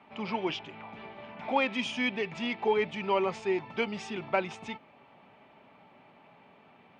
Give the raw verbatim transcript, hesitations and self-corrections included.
toujours rejeté. Corée du Sud dit Corée du Nord lancé deux missiles balistiques